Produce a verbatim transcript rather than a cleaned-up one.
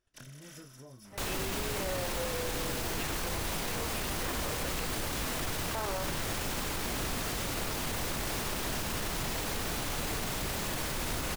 Never wrong.